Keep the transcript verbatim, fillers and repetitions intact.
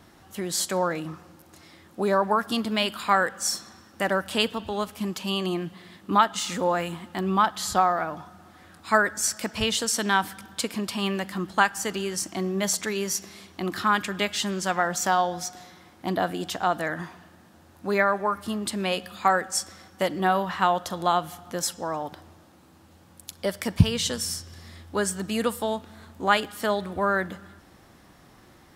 through story. We are working to make hearts that are capable of containing much joy and much sorrow, hearts capacious enough to contain the complexities and mysteries and contradictions of ourselves and of each other. We are working to make hearts that know how to love this world. If capacious was the beautiful, light-filled word